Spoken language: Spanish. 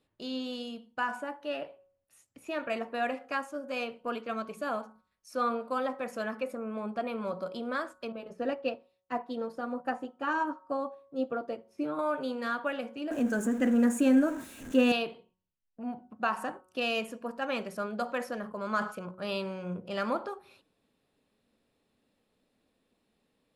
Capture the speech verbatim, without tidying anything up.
Y pasa que s- siempre los peores casos de politraumatizados son con las personas que se montan en moto. Y más en Venezuela que aquí no usamos casi casco, ni protección, ni nada por el estilo. Entonces termina siendo que mm, pasa que supuestamente son dos personas como máximo en, en la moto